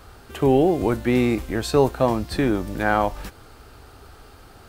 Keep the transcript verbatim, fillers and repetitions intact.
tool would be your silicone tube. Now,